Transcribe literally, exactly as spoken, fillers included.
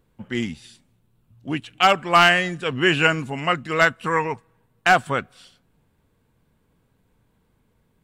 peace, which outlines a vision for multilateral efforts